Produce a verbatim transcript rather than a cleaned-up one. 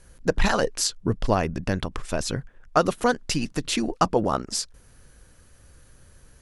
"The palates," replied the dental professor, "are the front teeth, the two upper ones."